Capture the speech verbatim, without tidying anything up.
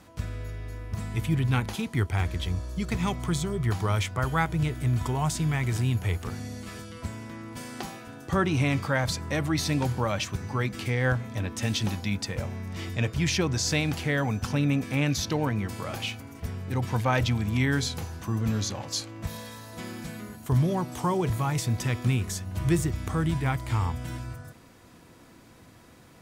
If you did not keep your packaging, you can help preserve your brush by wrapping it in glossy magazine paper. Purdy handcrafts every single brush with great care and attention to detail. And if you show the same care when cleaning and storing your brush, it'll provide you with years of proven results. For more pro advice and techniques, visit Purdy dot com.